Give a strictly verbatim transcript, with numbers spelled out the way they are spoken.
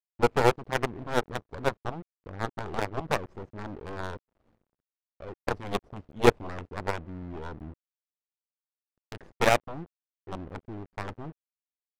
was wir heutzutage im Internet ganz anders haben, da hat man eher runter, als dass man, äh, also jetzt nicht ihr vielleicht, aber die ähm, Experten in öffentlichen Zeiten,